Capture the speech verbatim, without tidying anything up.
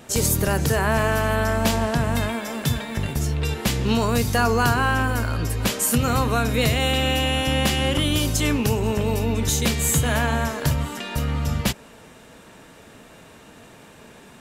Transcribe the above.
Страдать мой талант, снова верить и мучиться.